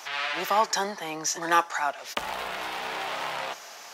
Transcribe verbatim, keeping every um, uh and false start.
We've all done things we're not proud of.